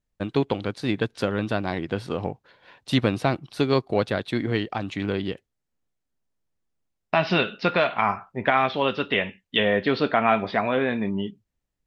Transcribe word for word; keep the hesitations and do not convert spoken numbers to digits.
人都懂得自己的责任在哪里的时候，基本上这个国家就会安居乐业。但是这个啊，你刚刚说的这点，也就是刚刚我想问问你，你